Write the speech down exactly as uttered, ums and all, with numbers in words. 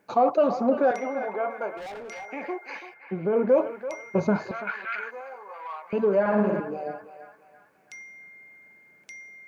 خالطة بس ممكن اجيبه مجمد يعني. البرجر بس احسن حلو يعني.